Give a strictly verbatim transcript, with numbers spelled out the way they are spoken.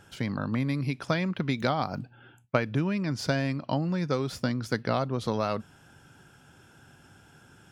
blasphemer, meaning he claimed to be God by doing and saying only those things that God was allowed.